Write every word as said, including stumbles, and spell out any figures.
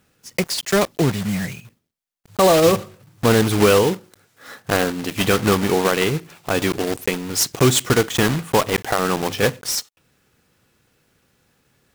It's extraordinary. Hello, my name's Will, and if you don't know me already, I do all things post-production for A Paranormal Chicks.